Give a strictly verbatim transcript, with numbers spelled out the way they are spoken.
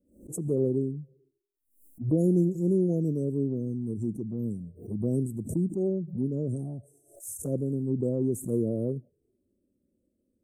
responsibility, blaming anyone and everyone that he could blame. He blames the people. You know how stubborn and rebellious they are.